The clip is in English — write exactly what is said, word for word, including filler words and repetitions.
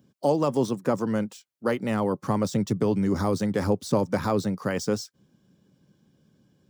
All levels of government right now are promising to build new housing to help solve the housing crisis.